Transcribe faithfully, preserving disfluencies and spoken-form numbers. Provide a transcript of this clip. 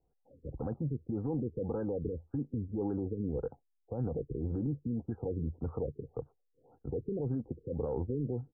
Автоматические зонды собрали образцы и сделали замеры. Камеры произвели снимки с различных ракурсов. Затем разведчик собрал зонды,